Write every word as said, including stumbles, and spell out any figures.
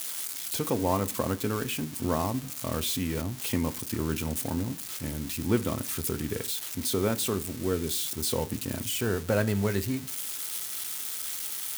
Took a lot of product iteration. Rob, our C E O, came up with the original formula, and he lived on it for thirty days. And so that's sort of where this, this all began. Sure, but I mean, where did he...